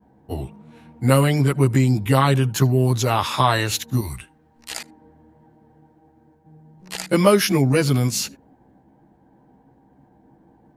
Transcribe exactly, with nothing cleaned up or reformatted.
knowing that we're being guided towards our highest good. Emotional resonance